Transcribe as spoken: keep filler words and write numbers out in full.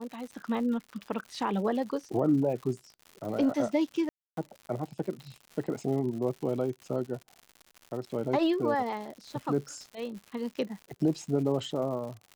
وأنت عايز تقنعني إنك ما اتفرجتش على ولا جزء؟ ولا جزء. أنا أنت إزاي كده؟ حتى أنا حتى فاكر فاكر أساميهم اللي هو تويلايت ساجا، عارف تويلايت؟ أيوه الشفق باين حاجة كده. إكليبس ده اللي هو الش...